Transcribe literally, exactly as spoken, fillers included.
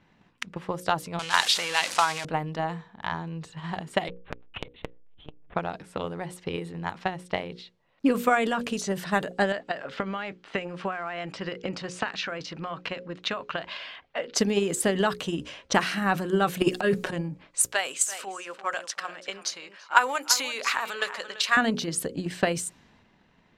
before starting on actually like buying a blender and uh, setting up kitchen products or the recipes in that first stage. You're very lucky to have had, a, a, from my thing of where I entered it into a saturated market with chocolate, uh, to me it's so lucky to have a lovely open space, space for your product to come into. I want to have a look at the challenges that you face